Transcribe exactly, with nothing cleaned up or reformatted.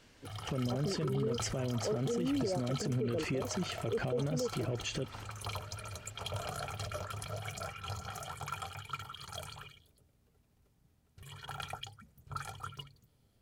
Von neunzehnhundertzweiundzwanzig bis neunzehnhundertvierzig war Kaunas die Hauptstadt.